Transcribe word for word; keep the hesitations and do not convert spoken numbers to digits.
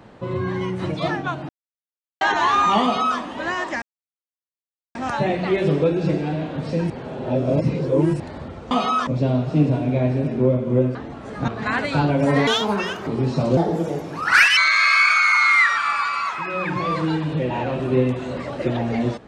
好，在第二首歌之前呢，先来了解一首。我想现场应该还是很多人不认识。哪里？大家刚刚我是小乐。今天很开心可以来到这边跟大家一起。